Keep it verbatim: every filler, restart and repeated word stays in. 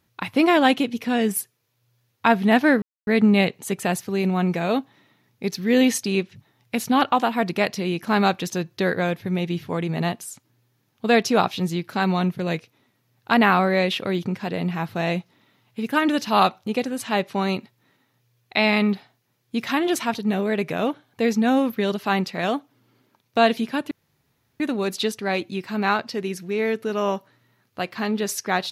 I think I like it because I've never ridden it successfully in one go. It's really steep. It's not all that hard to get to. You climb up just a dirt road for maybe forty minutes. Well, there are two options. You climb one for like an hour-ish, or you can cut it in halfway. If you climb to the top, you get to this high point, and you kind of just have to know where to go. There's no real defined trail. But if you cut through the woods just right, you come out to these weird little, like kind of just scratched